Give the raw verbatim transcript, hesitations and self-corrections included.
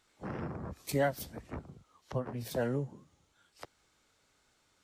¿Qué haces por mi salud?